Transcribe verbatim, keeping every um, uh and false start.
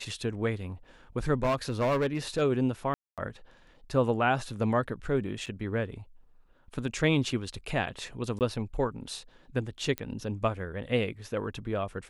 She stood waiting, with her boxes already stowed in the farm cart, till the last of the market produce should be ready. For the train she was to catch was of less importance than the chickens and butter and eggs that were to be offered